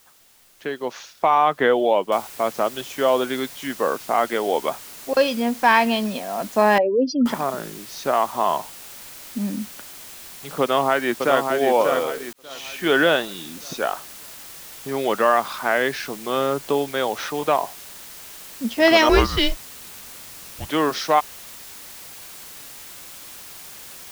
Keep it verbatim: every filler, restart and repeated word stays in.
这个发给我吧，把咱们需要的这个剧本发给我吧。我已经发给你了，在微信上。看一下哈。嗯。你可能还得再给我确认一下，因为我这儿还什么都没有收到。你确定微信？我就是刷。